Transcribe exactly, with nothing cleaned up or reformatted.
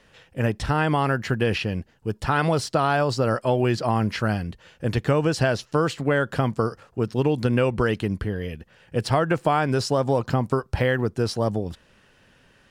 in a time-honored tradition with timeless styles that are always on trend. And Tecovas has first wear comfort with little to no break-in period. It's hard to find this level of comfort paired with this level of...